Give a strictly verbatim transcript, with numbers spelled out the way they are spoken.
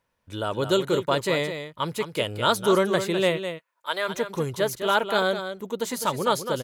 अदलाबदल करपाचें आमचें केन्नाच धोरण नाशिल्लें आनी आमच्या खंयच्याच क्लार्कान तुका तशें सांगूं नासतलें.